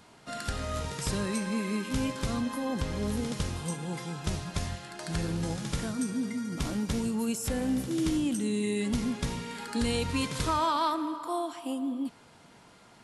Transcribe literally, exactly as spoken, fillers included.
醉探歌舞途，讓我今晚背會上依戀，離別探歌興。